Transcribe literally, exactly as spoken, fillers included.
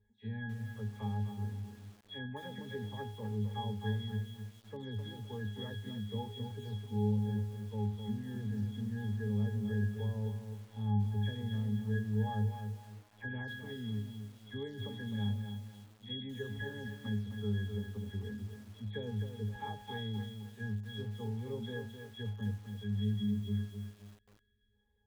Yeah, precisely. And one of the things they talked about was how they, some of the students were to actually go into the school, and both juniors and seniors, grade eleven, grade twelve, um, depending on where you are, and actually doing something that maybe their parents might discourage them from doing. Because the pathway is just a little bit different than maybe